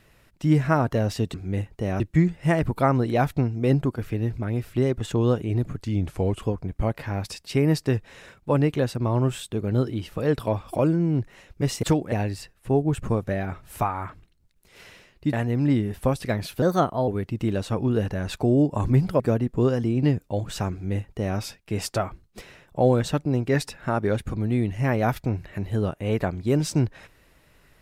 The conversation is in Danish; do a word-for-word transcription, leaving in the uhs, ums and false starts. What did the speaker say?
De har deres med deres debut her i programmet i aften, men du kan finde mange flere episoder inde på din foretrukne podcast tjeneste, hvor Niklas og Magnus dykker ned i forældrerollen med to ærligt fokus på at være far. De er nemlig førstegangsfædre, og de deler sig ud af deres gode og mindre, gør de både alene og sammen med deres gæster. Og sådan en gæst har vi også på menuen her i aften. Han hedder Adam Jensen.